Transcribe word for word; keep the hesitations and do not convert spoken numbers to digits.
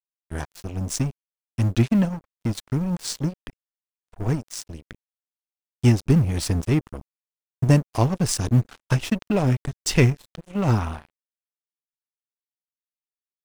Your Excellency, and do you know he is growing sleepy, quite sleepy. He has been here since April, and then all of a sudden I should like a taste of lime.